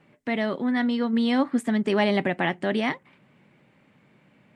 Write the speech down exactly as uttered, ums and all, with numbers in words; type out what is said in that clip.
Pero un amigo mío, justamente igual en la preparatoria,